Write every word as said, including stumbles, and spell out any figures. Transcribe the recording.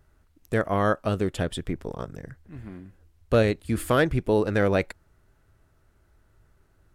there are other types of people on there. Mm-hmm. But you find people and they're like,